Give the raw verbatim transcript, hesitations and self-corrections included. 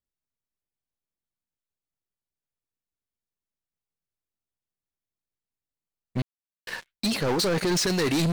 Hija, vos sabés que el senderismo